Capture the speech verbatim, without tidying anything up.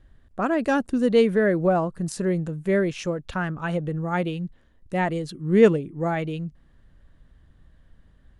But I got through the day very well, considering the very short time I had been riding, that is, really riding.